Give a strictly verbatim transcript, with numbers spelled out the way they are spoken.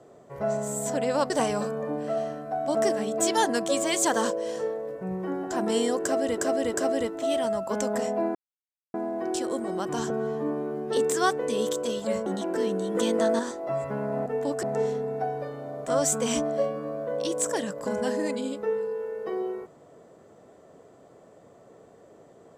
それはだよ。僕が一番の犠牲者だ。仮面をかぶるかぶるかぶるピエロのごとく、今日もまた偽って生きている醜い人間だな。僕、どうしていつからこんな風に。